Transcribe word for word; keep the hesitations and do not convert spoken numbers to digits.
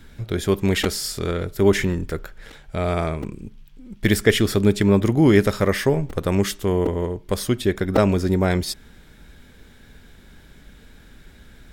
То есть вот мы сейчас, ты очень так перескочил с одной темы на другую, и это хорошо, потому что, по сути, когда мы занимаемся